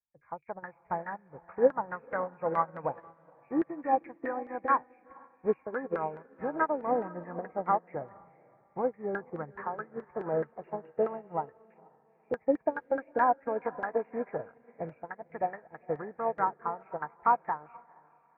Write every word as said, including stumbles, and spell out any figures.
The customized plan with clear milestones along the way. You can get to feeling your best. With Cerebral, you're not alone in your mental health journey. We're here to empower you to live a fulfilling life. So take that first step towards a brighter future and sign up today at cerebral dot com slash podcast